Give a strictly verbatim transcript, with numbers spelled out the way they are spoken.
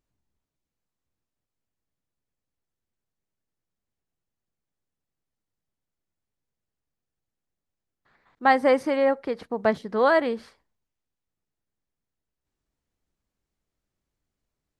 Mas aí seria o quê? Tipo, bastidores?